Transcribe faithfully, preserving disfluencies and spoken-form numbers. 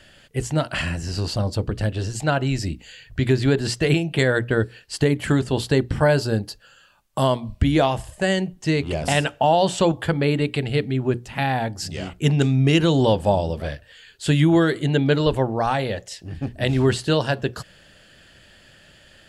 It's not, this will sound so pretentious, it's not easy because you had to stay in character, stay truthful, stay present, um, be authentic, yes. and also comedic and hit me with tags yeah. in the middle of all of it. So you were in the middle of a riot and you were still had the...